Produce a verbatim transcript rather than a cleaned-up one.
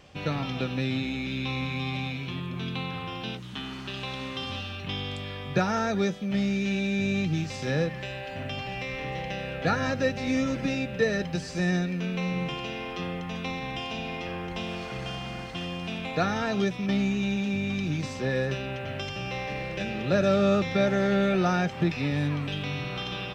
Come to me, die with me, he said, die that you be dead to sin. Die with me, he said, and let a better life begin.